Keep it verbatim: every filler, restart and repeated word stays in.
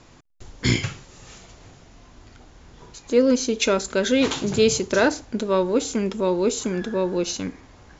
сделай сейчас скажи десять раз два восемь два восемь два восемь